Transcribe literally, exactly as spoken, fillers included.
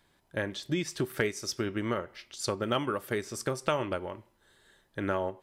And these two faces will be merged, so the number of faces goes down by one. And now